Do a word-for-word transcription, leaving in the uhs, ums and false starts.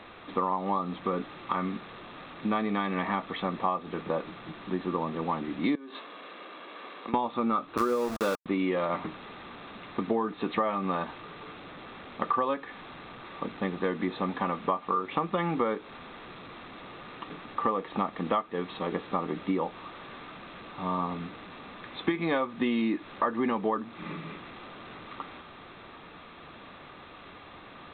the wrong ones, but I'm ninety-nine point five percent positive that these are the ones I wanted you to use. I'm also not thrilled that the uh, the board sits right on the acrylic. I would think that there would be some kind of buffer or something, but acrylic's not conductive, so I guess it's not a big deal. Um, speaking of the Arduino board,